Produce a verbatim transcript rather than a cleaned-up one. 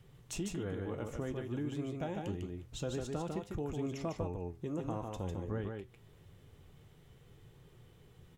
Tigre were afraid of losing badly, so they started causing trouble in the half-time break.